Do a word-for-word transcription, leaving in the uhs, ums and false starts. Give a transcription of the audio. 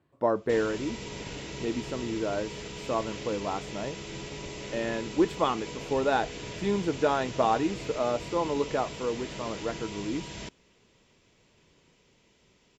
Barbarity. Maybe some of you guys saw them play last night. And Witch Vomit before that. Fumes of Dying Bodies. Uh, still on the lookout for a Witch Vomit record release.